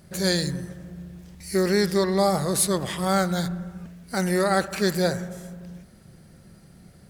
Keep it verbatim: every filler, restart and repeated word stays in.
يريد الله سبحانه أن يؤكد